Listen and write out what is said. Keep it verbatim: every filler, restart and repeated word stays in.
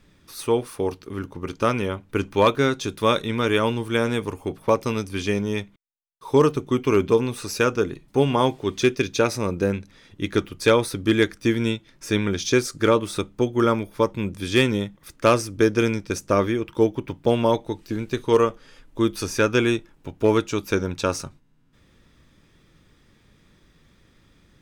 в Солфорд, Великобритания, предполага, че това има реално влияние върху обхвата на движение. Хората, които редовно са сядали по-малко от четири часа на ден и като цяло са били активни, са имали шест градуса по-голям обхват на движение в тазбедрените стави, отколкото по-малко активните хора, които са сядали по повече от седем часа.